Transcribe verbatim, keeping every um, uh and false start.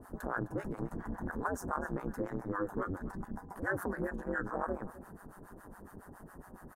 time digging, and one started maintaining the equipment. Carefully engineered volume.